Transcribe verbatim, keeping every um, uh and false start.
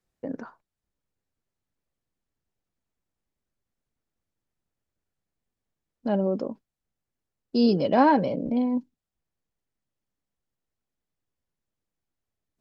てんだ。なるほど。いいね、ラーメンね。